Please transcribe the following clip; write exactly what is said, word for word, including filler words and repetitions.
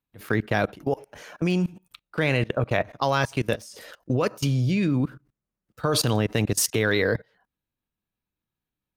freak out. Well, I mean, granted, okay, I'll ask you this. What do you personally think is scarier?